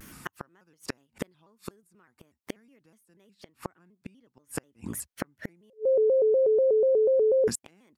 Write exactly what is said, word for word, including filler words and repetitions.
For Mother's Day, then Whole Foods Market. They're your destination for unbeatable savings from premium and